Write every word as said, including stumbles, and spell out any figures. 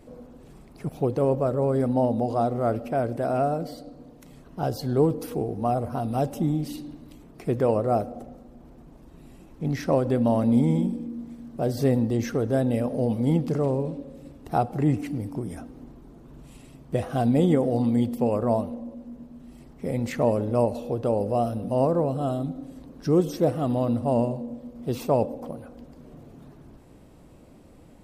که خدا برای ما مقرر کرده است از لطف و مرحمتی است که دارد. این شادمانی و زنده شدن امید را تبریک میگویم به همه امیدواران که انشاءالله خداوند ما را هم جزو همانها حساب کند.